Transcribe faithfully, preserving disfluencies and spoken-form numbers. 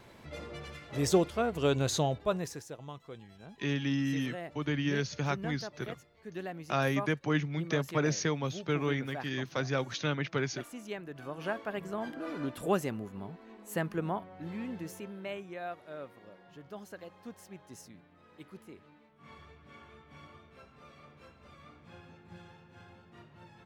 Les autres œuvres ne sont pas nécessariamente connues, né? Ele poderia se ferrar com isso, entendeu? Aí depois de muito tempo apareceu uma super-heroína que fazia algo extremamente parecido. La sixième de Dvorak, par exemple, le troisième mouvement, simplement l'une de ses meilleures œuvres. Je danserai tout de suite dessus. Écoutez.